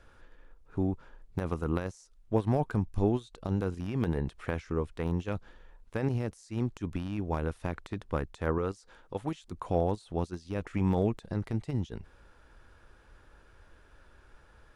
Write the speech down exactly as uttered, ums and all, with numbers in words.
who, nevertheless, was more composed under the imminent pressure of danger than he had seemed to be while affected by terrors of which the cause was as yet remote and contingent.